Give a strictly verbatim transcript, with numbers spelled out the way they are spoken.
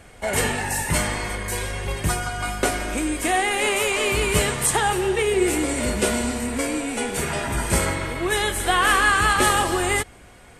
He gave to me without